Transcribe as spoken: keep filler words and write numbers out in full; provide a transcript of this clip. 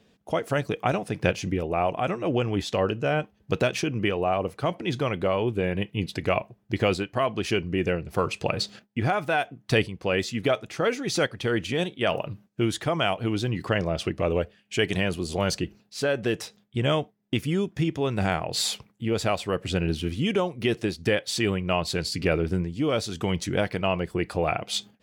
quite frankly, I don't think that should be allowed. I don't know when we started that, but that shouldn't be allowed. If a company's going to go, then it needs to go because it probably shouldn't be there in the first place. You have that taking place. You've got the Treasury Secretary, Janet Yellen, who's come out, who was in Ukraine last week, by the way, shaking hands with Zelensky, said that, you know, if you people in the House, U S House of Representatives, if you don't get this debt ceiling nonsense together, then the U S is going to economically collapse.